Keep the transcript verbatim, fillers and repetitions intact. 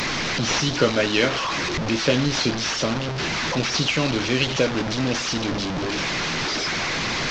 Ici comme ailleurs, des familles se distinguent, constituant de véritables dynasties de guides.